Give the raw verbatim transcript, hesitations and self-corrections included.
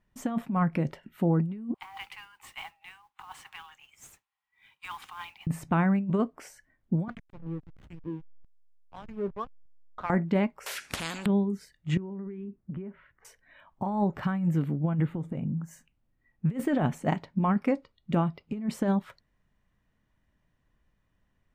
Self-market for new attitudes and new possibilities. You'll find inspiring books, wonderful audiobooks, card decks, candles, jewelry, gifts, all kinds of wonderful things. Visit us at market dot inner self